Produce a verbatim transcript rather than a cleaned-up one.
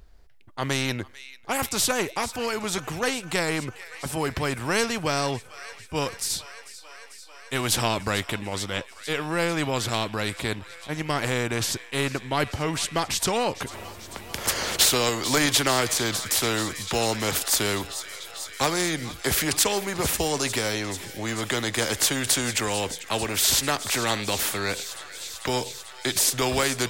I mean, I have to say, I thought it was a great game. I thought he played really well, but it was heartbreaking, wasn't it? It really was heartbreaking, and you might hear this in my post-match talk. So, Leeds United two, Bournemouth two. I mean, if you told me before the game we were going to get a two two draw, I would have snapped your hand off for it. But it's the way the